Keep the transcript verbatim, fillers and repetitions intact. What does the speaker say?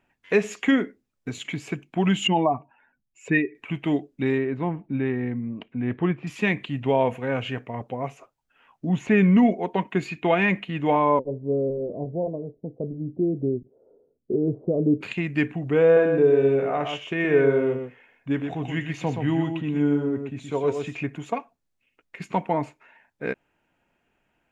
Est-ce que, est-ce que cette pollution-là, c'est plutôt les, en- les, les politiciens qui doivent réagir par rapport à ça? Ou c'est nous, en tant que citoyens, qui doivent euh, avoir la responsabilité de euh, faire le tri des poubelles, euh, acheter euh, des produits qui sont bio, qui, ne, qui se recyclent et tout ça? Qu'est-ce que tu en penses?